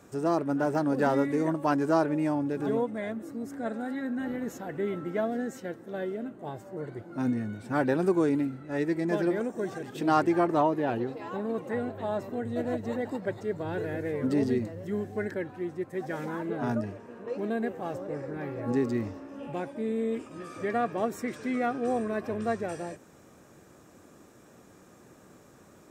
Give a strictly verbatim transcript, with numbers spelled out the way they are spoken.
हज़ार बंदा सानू इजाजत दिओ हुण पाँच हज़ार भी नहीं आउंदे जो मैं महसूस करना जी इन्ना जेहड़े साडे इंडिया वाले शर्त लाई है ना पासपोर्ट दी हां जी हां साडे नाल तो कोई नहीं असीं ते कहने सिर्फ शनाती कार्ड दाओ ते आ जाओ हुण उत्थे पासपोर्ट जेहड़े जेहड़े कोई बच्चे बाहर रह रहे हैं जी जी यूरोपियन कंट्री जिथे जाना हां जी उन्होंने पासपोर्ट बनाए है जी जी बाकी जेहड़ा अबव सिक्सटी आ वो होना चाहुंदा ज़्यादा